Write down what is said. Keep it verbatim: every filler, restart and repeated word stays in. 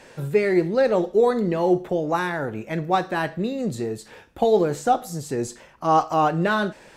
very little or no polarity. And what that means is polar substances, uh, uh, non